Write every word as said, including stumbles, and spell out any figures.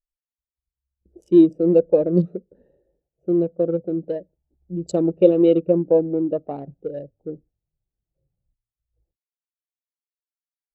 Sì, son d'accordo. Son d'accordo con te. Diciamo che l'America è un po' un mondo a parte, ecco.